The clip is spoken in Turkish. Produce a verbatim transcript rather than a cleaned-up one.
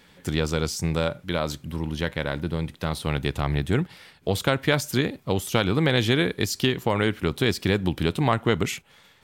Yaz arasında birazcık durulacak herhalde döndükten sonra diye tahmin ediyorum. Oscar Piastri, Avustralyalı menajeri, eski Formula bir pilotu, eski Red Bull pilotu Mark Webber.